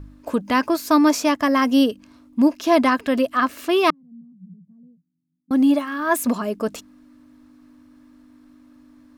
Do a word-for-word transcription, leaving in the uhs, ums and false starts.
खुट्टाको समस्याका लागि मुख्य डाक्टरले आफै आएर नहेरेकाले म निराश भएको थिएँ।